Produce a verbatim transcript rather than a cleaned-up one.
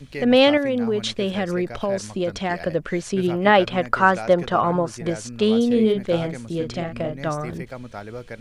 The manner in which they had repulsed the attack of the preceding night had caused them to almost disdain in advance the attack at dawn.